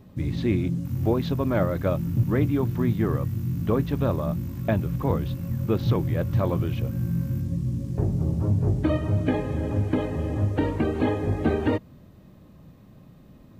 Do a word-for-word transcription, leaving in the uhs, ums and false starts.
B C, Voice of America, Radio Free Europe, Deutsche Welle, and of course, the Soviet television.